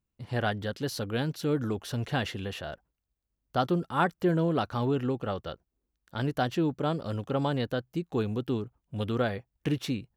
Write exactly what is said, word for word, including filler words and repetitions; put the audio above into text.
हें राज्यांतलें सगळ्यांत चड लोकसंख्या आशिल्लें शार. तातूंत आठ ते णव लाखांवयर लोक रावतात. आनी ताचे उपरांत अनुक्रमान येतात तीं कोयंबतूर, मदुराय, ट्रिची